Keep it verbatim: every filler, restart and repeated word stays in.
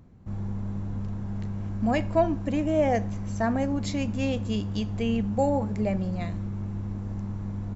мой комп привет самые лучшие дети и ты бог для меня